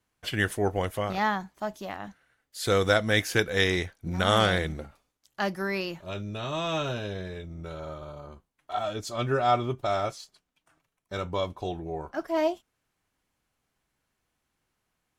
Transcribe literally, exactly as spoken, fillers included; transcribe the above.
matching your four point five. Yeah, fuck yeah. So that makes it a nine. nine. Agree. A nine. Uh, uh, it's under Out of the Past and above Cold War. Okay.